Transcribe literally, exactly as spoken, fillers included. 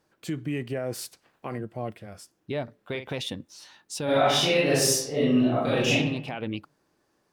to be a guest on your podcast? Yeah, great question. So I share this in a training academy